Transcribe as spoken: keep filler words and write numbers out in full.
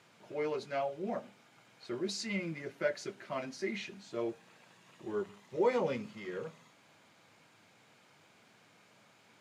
coil is now warm. So we're seeing the effects of condensation. So we're boiling here,